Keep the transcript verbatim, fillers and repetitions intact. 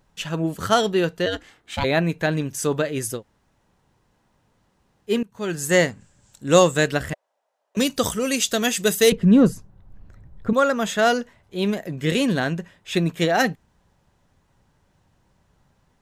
המובחר ביותר שהיה ניתן למצוא באזור. אם כל זה לא עובד לכם, מי תוכלו להשתמש בפייק ניוז? כמו למשל עם גרינלנד שנקראה